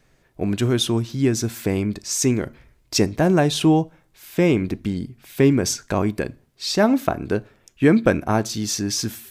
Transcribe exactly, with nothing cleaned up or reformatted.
我们就会说 He is a famed singer。 简单来说， famed 比 famous 高一等，相反的，原本阿基斯是